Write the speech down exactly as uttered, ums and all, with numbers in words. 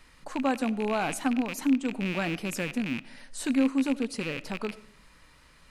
쿠바 정부와 상호 상주 공관 개설 등 수교 후속 조치를 적극